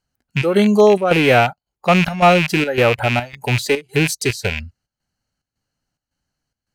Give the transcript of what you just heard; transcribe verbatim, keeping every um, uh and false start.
दरिंगबाड़ीआ कंधमाल जिल्लायाव थानाय गंसे हिल स्टेशन।